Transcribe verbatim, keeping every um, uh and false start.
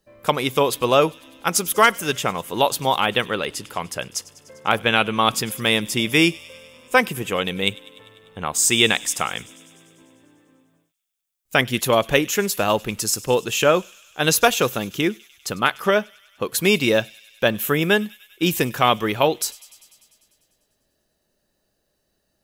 Comment your thoughts below, and subscribe to the channel for lots more ident related content. I've been Adam Martin from A M T V, thank you for joining me, and I'll see you next time. Thank you to our patrons for helping to support the show, and a special thank you to Macra, Hooks Media, Ben Freeman, Ethan Carberry-Holt,